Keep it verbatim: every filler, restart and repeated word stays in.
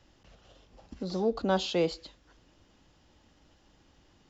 звук на шесть